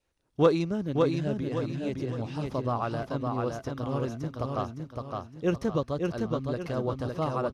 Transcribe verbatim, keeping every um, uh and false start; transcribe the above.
وإيمانا منها بأهمية المحافظة على أمن واستقرار المنطقة ارتبطت المملكة وتفاعلت